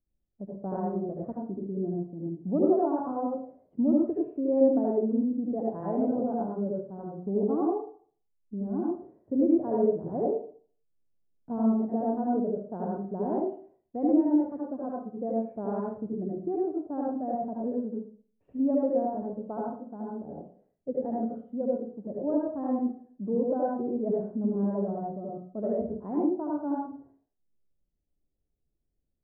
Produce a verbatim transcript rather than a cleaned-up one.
Das sah diese Katzentrainerin wunderbar aus. Ich muss gestehen, bei Louis sieht der eine oder andere Tag so aus. Ja, sind nicht alle gleich. Ähm, dann haben wir das Zahnfleisch. Wenn ihr eine Katze habt, die sehr stark pigmentiertes Zahnfleisch hat, ist es schwieriger, also schwarzes Zahnfleisch ist einfach schwierig zu beurteilen. Rosa seht ihr normalerweise. Oder ist es einfacher?